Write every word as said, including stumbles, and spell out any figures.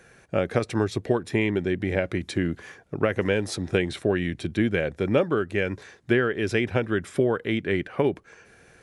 uh, customer support team, and they'd be happy to recommend some things for you to do that. The number again there is eight hundred, four eight eight, HOPE.